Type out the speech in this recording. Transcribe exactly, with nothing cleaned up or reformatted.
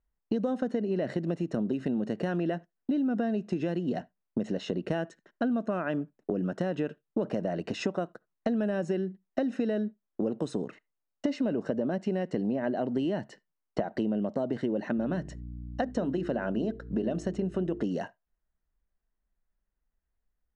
إضافة إلى خدمة تنظيف متكاملة للمباني التجارية مثل الشركات، المطاعم والمتاجر، وكذلك الشقق، المنازل، الفلل والقصور. تشمل خدماتنا تلميع الأرضيات، تعقيم المطابخ والحمامات، التنظيف العميق بلمسة فندقية.